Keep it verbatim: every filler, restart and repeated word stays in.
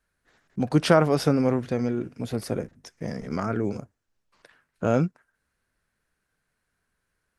ما كنتش اعرف اصلا ان مارفل بتعمل مسلسلات، يعني معلومة. فاهم.